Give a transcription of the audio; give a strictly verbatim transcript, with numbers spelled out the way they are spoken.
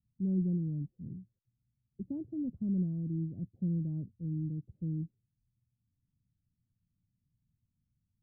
No Jenny answered. Aside from the commonalities I pointed out in the case,